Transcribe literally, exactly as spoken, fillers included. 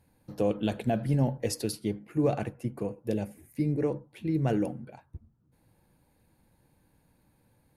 Do la knabino estos je plua artiko de la fingro pli mallonga.